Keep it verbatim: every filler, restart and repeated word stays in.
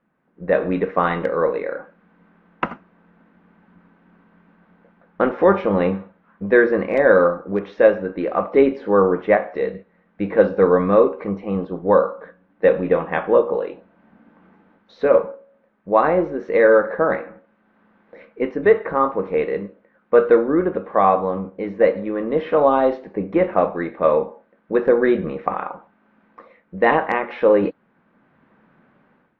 that we defined earlier. Unfortunately, there's an error which says that the updates were rejected because the remote contains work that we don't have locally. So, why is this error occurring? It's a bit complicated, but the root of the problem is that you initialized the GitHub repo with a README file. That actually